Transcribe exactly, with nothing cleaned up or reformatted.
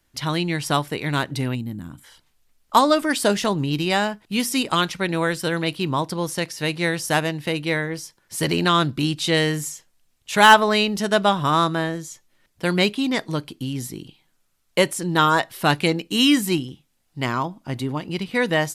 telling yourself that you're not doing enough. All over social media, you see entrepreneurs that are making multiple six figures, seven figures, sitting on beaches, traveling to the Bahamas. They're making it look easy. It's not fucking easy. Now, I do want you to hear this.